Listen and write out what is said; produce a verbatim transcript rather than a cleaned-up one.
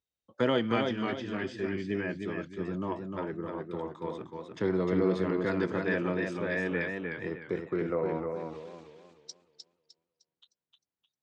Però Però immagino che ci immagino sono che ci siano i esseri di mezzo, perché se no avrebbero fatto qualcosa. Cioè credo che loro siano il grande fratello di Israele e per quello